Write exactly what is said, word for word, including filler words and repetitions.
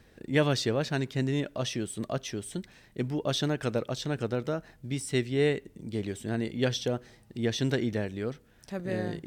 Yavaş yavaş hani kendini aşıyorsun, açıyorsun. E bu aşana kadar, açana kadar da bir seviyeye geliyorsun. Yani yaşça yaşın da ilerliyor. Tabii. E,